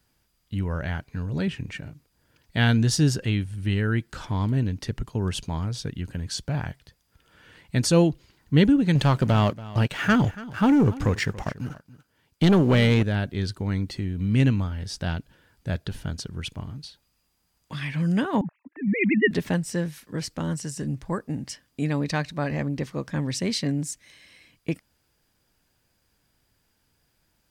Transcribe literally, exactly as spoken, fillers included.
you are at in a relationship. And this is a very common and typical response that you can expect. And so maybe we can talk about like how, how to approach your partner in a way that is going to minimize that, that defensive response. I don't know. Maybe the defensive response is important. You know, we talked about having difficult conversations. It